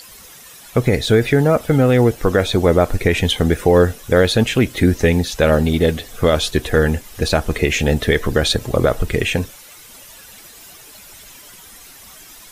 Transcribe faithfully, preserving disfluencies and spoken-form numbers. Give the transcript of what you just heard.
Okay, so if you're not familiar with progressive web applications from before, there are essentially two things that are needed for us to turn this application into a progressive web application.